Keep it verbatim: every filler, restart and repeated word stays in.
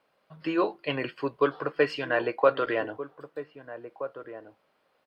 Activo en el fútbol profesional ecuatoriano.